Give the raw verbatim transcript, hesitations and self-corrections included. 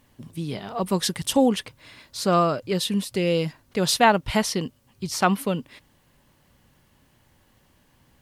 Vi er opvokset katolsk, så jeg synes, det, det var svært at passe ind i et samfund,